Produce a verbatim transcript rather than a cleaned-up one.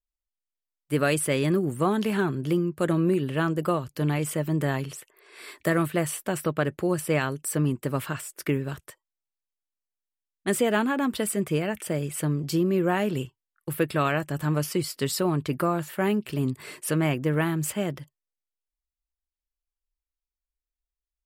Det var i sig en ovanlig handling på de myllrande gatorna i Seven Dials, där de flesta stoppade på sig allt som inte var fastskruvat. Men sedan hade han presenterat sig som Jimmy Riley och förklarat att han var systerson till Garth Franklin som ägde Rams Head.